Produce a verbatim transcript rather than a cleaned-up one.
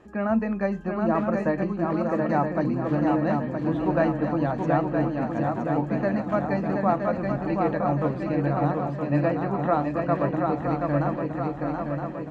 करना then guys देखो यहाँ पर सेटिंग पे क्लिक करके आपका यूजर नेम है उसको गाइस देखो यहाँ से आप कॉपी करने के बाद गाइस देखो आपका डुप्लीकेट अकाउंट उसके अंदर देन गाइस देखो ट्रांसफर का बटन पे क्लिक करना